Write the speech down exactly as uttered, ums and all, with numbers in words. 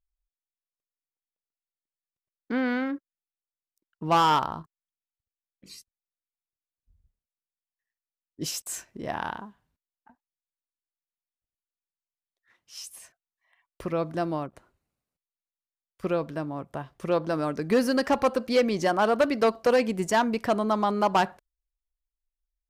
Mhm. Wow. İşt İşte, ya. İşte. Problem orada. Problem orada. Problem orada. Gözünü kapatıp yemeyeceksin. Arada bir doktora gideceksin. Bir kanına manına bak